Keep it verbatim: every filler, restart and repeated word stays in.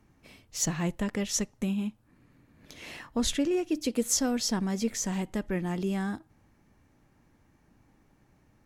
सहायता कर सकते हैं। ऑस्ट्रेलिया की चिकित्सा और सामाजिक सहायता प्रणालियाँ